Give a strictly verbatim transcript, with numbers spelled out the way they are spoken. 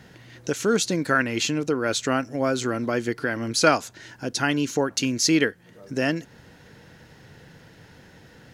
The first incarnation of the restaurant was run by Vikram himself, a tiny fourteen-seater. Then,